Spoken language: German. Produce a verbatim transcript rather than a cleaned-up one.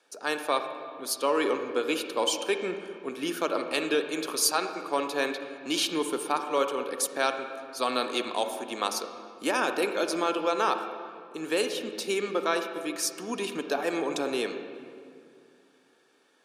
Einfach eine Story und einen Bericht draus stricken und liefert am Ende interessanten Content, nicht nur für Fachleute und Experten, sondern eben auch für die Masse. Ja, denk also mal drüber nach. In welchem Themenbereich bewegst du dich mit deinem Unternehmen?